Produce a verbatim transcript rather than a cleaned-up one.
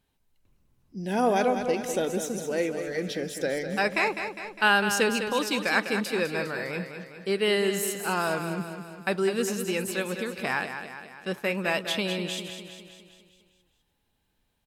No, I don't, I don't think, think so. so. This, this is way more interesting. Okay. Um, so he pulls you back into a memory. It is, um, I believe this is the incident with your cat, the thing that changed